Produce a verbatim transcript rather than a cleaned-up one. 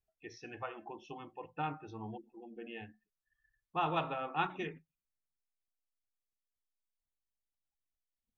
che se ne fai un consumo importante sono molto convenienti. Ma guarda, anche